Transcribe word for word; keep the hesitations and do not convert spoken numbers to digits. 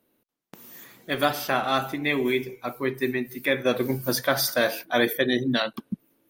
Efallai aeth i newid ac wedyn mynd i gerdded o gwmpas y castell ar ei phen ei hunan.